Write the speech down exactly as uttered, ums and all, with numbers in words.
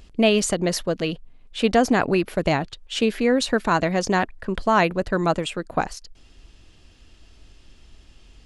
"Nay," said Miss Woodley, "she does not weep for that. She fears her father has not complied with her mother's request."